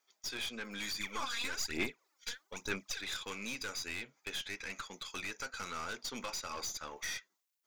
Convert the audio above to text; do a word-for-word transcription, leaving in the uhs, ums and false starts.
Zwischen dem Lysimachia-See und dem Trichonida-See besteht ein kontrollierter Kanal zum Wasseraustausch.